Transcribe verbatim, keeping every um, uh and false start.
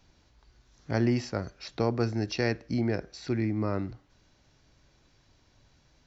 алиса что обозначает имя сулейман